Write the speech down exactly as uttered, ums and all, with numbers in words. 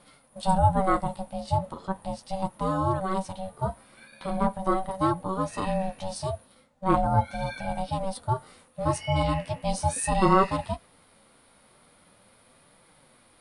जरूर बना करके पीजिए, बहुत टेस्टी लगता है और हमारे शरीर को ठंडा प्रदान करता है, बहुत सारी न्यूट्रिशन वैल्यू होती है। तो देखिए मैं इसको मस्क मेलन के पीसेस से लगा करके